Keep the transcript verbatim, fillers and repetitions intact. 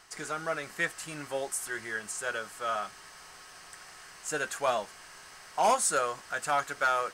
It's because I'm running fifteen volts through here instead of uh, instead of twelve. Also, I talked about